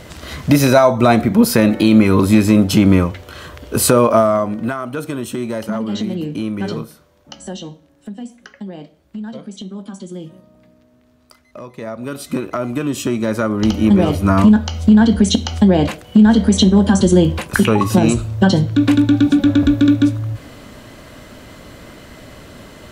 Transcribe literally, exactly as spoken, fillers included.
This is how blind people send emails using Gmail. So um, now I'm just going to show you guys how we read emails. Button. Social from Facebook and Red United huh? Christian Broadcasters League. Okay, I'm gonna I'm gonna show you guys how we read emails now. Uni United Christian and Red United Christian Broadcasters League. So you see button.